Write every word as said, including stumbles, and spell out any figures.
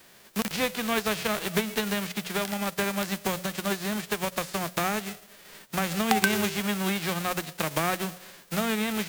No dia que nós achamos, bem entendemos que tiver uma matéria mais importante, nós iremos ter votação à tarde, mas não iremos diminuir jornada de trabalho, não iremos